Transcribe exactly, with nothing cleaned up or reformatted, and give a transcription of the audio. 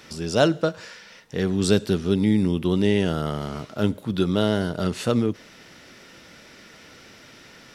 des Alpes. Et vous êtes venu nous donner un, un coup de main, un fameux